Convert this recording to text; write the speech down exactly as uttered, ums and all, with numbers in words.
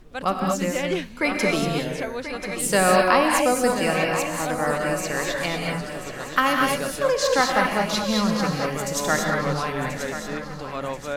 Welcome, Susan. Great to be here. So I spoke with Delia as part of our research, and I was really struck by how challenging it is to start your own winery.